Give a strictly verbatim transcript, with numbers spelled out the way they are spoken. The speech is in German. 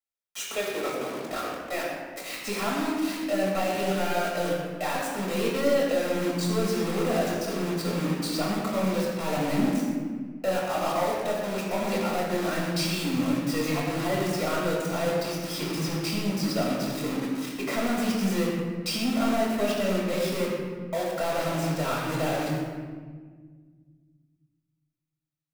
Sprechen wir davon, ja. ja. Sie haben äh, bei Ihrer äh, ersten Rede äh, zur Synode, also zum, zum Zusammenkommen des Parlaments, äh, aber auch davon gesprochen, Sie arbeiten in einem Team und äh, Sie hatten ein halbes Jahr nur Zeit, sich in diesem Team zusammenzufinden. Wie kann man sich diese Teamarbeit vorstellen und welche Aufgabe haben Sie da? Haben Sie da